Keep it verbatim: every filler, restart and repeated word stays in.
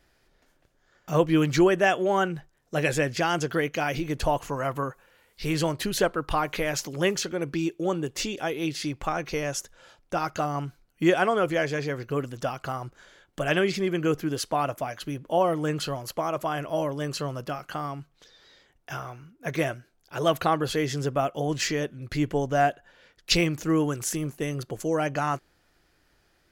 I hope you enjoyed that one. Like I said, John's a great guy. He could talk forever. He's on two separate podcasts. Links are going to be on the T I H C podcast dot com. Yeah, I don't know if you guys actually ever go to the .com, but I know you can even go through the Spotify because we all our links are on Spotify and all our links are on the .com. Um, again, I love conversations about old shit and people that came through and seen things before I got